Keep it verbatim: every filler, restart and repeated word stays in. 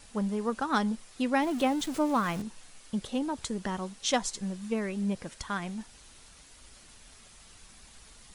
When they were gone, he ran again to the line, and came up to the battle just in the very nick of time.